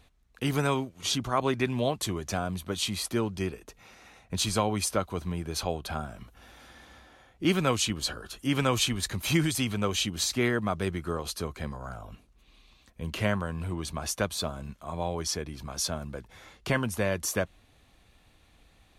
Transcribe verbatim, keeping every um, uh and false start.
even though she probably didn't want to at times, but she still did it. And she's always stuck with me this whole time. Even though she was hurt, even though she was confused, even though she was scared, my baby girl still came around. And Cameron, who was my stepson, I've always said he's my son, but Cameron's dad stepped